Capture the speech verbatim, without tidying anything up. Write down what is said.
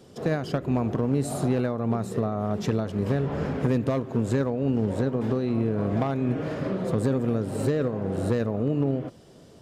Așa cum am promis, ele au rămas la același nivel, eventual cu zero virgulă unu, zero virgulă doi bani sau zero virgulă zero zero unu.